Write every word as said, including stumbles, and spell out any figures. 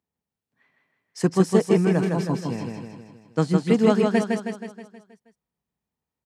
Ce procès émeut la France entière. Dans une plaidoirie presque